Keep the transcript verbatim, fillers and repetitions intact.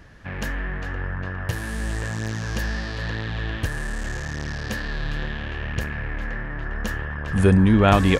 The new Audi